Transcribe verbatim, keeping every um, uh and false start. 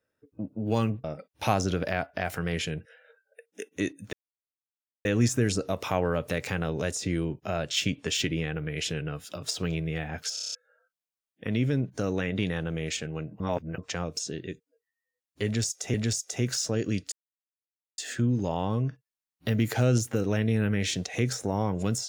one uh, positive a- affirmation, it, at least there's a power up that kind of lets you uh, cheat the shitty animation of, of swinging the axe. And even the landing animation when all no jumps, it, it it just it just takes slightly t- too long. And because the landing animation takes long, once